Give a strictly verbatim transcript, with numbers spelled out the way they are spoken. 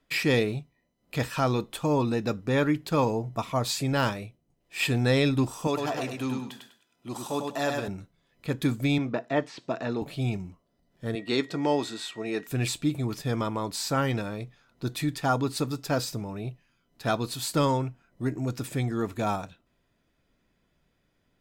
משה ככלותו לדבר איתו בהר סיני, שני לוחות העדות, לוחות אבן, כתובים באצבע אלוהים. And he gave to Moses, when he had finished speaking with him on Mount Sinai, the two tablets of the testimony, tablets of stone, written with the finger of God.